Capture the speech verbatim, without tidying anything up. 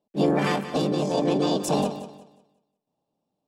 You have been eliminated.